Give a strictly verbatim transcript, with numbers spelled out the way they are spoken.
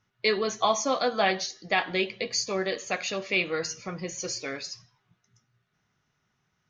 It was also alleged that Lake extorted sexual favors from his sisters.